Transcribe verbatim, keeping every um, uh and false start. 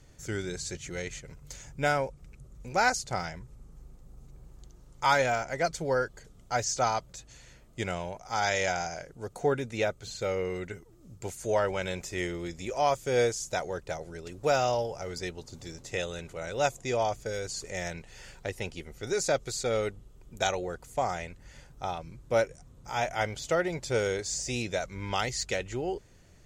through this situation. Now, last time, I uh, I got to work, I stopped, you know, I uh, recorded the episode before I went into the office. That worked out really well. I was able to do the tail end when I left the office, and I think even for this episode, that'll work fine. Um, but I, I'm starting to see that my schedule